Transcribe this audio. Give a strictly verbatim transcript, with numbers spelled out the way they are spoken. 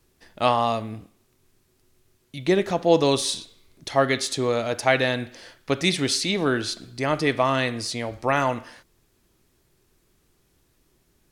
Um, you get a couple of those targets to a, a tight end, but these receivers, Deontay Vines, you know, Brown,